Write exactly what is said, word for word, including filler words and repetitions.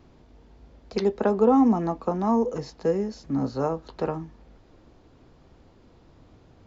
телепрограмма на канал стс на завтра